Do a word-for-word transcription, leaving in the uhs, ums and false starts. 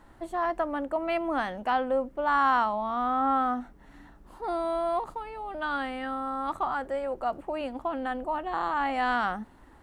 ไม่ใช่แต่มันก็ไม่เหมือนกันหรือเปล่าอ่ะเขาอยู่ไหนอ่ะเขาอาจจะอยู่กับผู้หญิงคนนั้นก็ได้อ่ะ